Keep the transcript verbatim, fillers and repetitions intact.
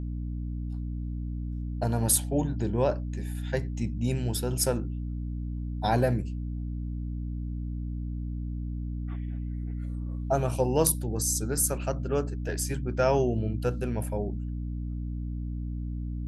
انا مسحول دلوقتي في حتة دين مسلسل عالمي. انا خلصته بس لسه لحد دلوقتي التأثير بتاعه ممتد المفعول.